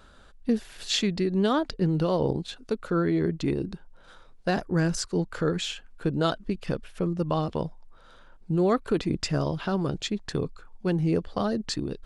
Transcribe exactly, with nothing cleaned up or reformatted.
If she did not indulge, the courier did. That rascal Kirsch could not be kept from the bottle, nor could he tell how much he took when he applied to it.